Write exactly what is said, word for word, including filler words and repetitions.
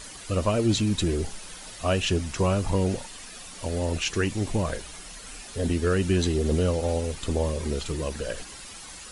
But if I was you two, I should drive home along straight and quiet, and be very busy in the mill all tomorrow, Mister Loveday.